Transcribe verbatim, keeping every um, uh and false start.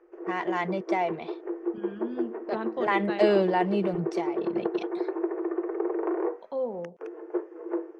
ร้านร้านในใจไหมอืมแบบร้านโปรดร้านเอในใจเหรออร้านในดวงใจอะไรเงี้ยโอ้